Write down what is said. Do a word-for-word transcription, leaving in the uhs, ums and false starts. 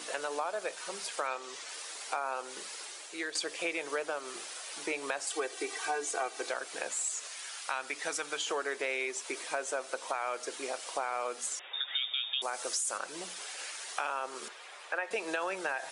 And a lot of it comes from um, your circadian rhythm being messed with because of the darkness, um, because of the shorter days, because of the clouds, if you have clouds, lack of sun. Um, and I think knowing that